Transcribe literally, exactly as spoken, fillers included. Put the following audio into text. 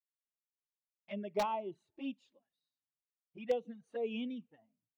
And the guy is speechless. He doesn't say anything.